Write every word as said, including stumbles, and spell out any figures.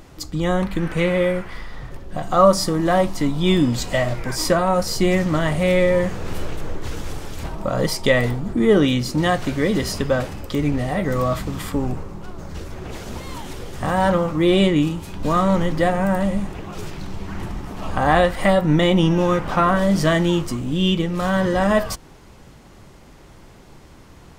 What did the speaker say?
It's beyond compare. I also like to use applesauce in my hair. Wow, this guy really is not the greatest about getting the aggro off of a fool. I don't really wanna die. I have many more pies I need to eat in my life.